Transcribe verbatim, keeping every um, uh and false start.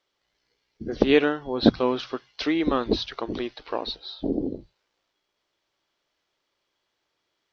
The theatre was closed for three months to complete the process.